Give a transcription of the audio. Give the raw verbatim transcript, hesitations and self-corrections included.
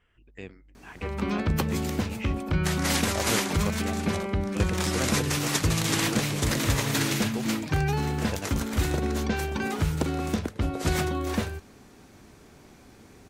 آه، من الحاجات بتاعت الجيش قبل الفقط يعني، ولكن السنة اللي فاتت